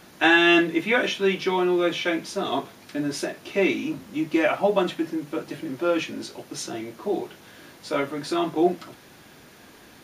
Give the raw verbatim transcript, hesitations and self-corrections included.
And if you actually join all those shapes up in a set key, you get a whole bunch of different inversions of the same chord. So for example,